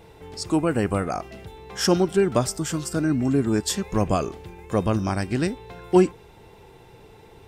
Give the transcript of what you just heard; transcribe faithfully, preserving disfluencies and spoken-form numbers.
Scuba ডাইভাররা সমুদ্রের বাস্তুসংস্থানের মূলে রয়েছে প্রবাল। প্রবাল মারা গেলে ওই